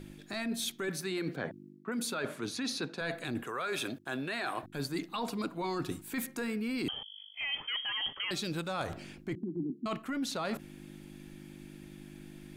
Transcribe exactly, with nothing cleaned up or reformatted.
and spreads the impact. Crimsafe resists attack and corrosion and now has the ultimate warranty, fifteen years. Today, because if it's not Crimsafe,